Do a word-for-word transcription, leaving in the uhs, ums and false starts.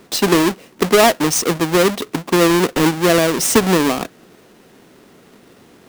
to me the brightness of the red, green and yellow signal light.